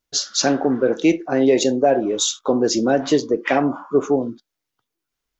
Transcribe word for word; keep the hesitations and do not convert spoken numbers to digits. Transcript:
s'han convertit en llegendàries, com les imatges de Camp Profund.